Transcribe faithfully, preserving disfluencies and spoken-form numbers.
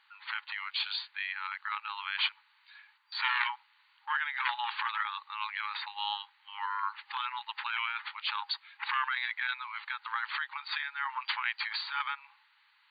fifty, which is the uh, ground elevation. So we're going to go a little further out, and it'll give us a little more final to play with, which helps firming again that we've got the right frequency in there, one twenty-two point seven.